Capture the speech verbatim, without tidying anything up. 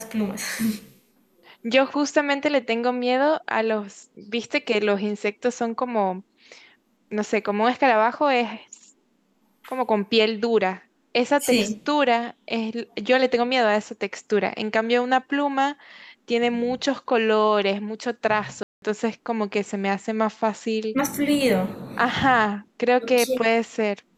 plumas. Yo justamente le tengo miedo a los, viste que los insectos son como, no sé, como un escarabajo es como con piel dura. Esa Sí, textura, es, yo le tengo miedo a esa textura. En cambio, una pluma tiene muchos colores, mucho trazo, entonces como que se me hace más fácil. más fluido. Ajá, creo que Ok. puede ser.